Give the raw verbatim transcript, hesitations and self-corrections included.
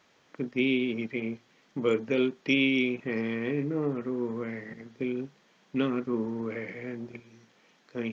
धीरे बदलती है, ना रोए दिल, ना रोए दिल।